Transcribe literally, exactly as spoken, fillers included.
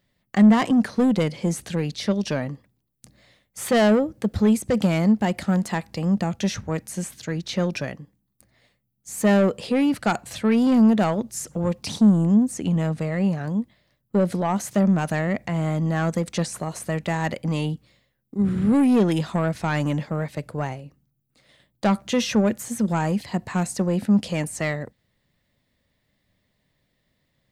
and that included his three children. So the police began by contacting Doctor Schwartz's three children. So here you've got three young adults or teens, you know, very young, who have lost their mother, and now they've just lost their dad in a really horrifying and horrific way. Doctor Schwartz's wife had passed away from cancer.